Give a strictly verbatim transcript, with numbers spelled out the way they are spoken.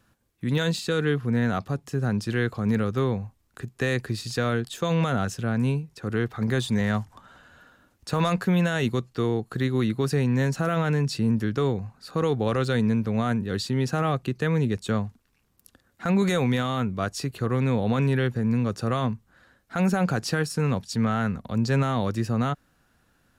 유년 시절을 보낸 아파트 단지를 거닐어도 그때 그 시절 추억만 아스라니 저를 반겨주네요. 저만큼이나 이곳도 그리고 이곳에 있는 사랑하는 지인들도 서로 멀어져 있는 동안 열심히 살아왔기 때문이겠죠. 한국에 오면 마치 결혼 후 어머니를 뵙는 것처럼 항상 같이 할 수는 없지만 언제나 어디서나